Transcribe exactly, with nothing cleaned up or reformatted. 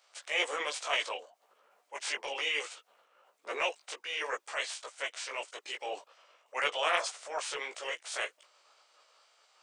gave him his title, which he believed the not-to-be repressed affection of the people would at last force him to accept.